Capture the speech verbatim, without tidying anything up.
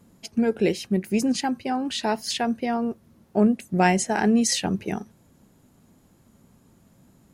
Nicht möglich mit Wiesenchampignon, Schafschampignon und weißer Anis-Champignon.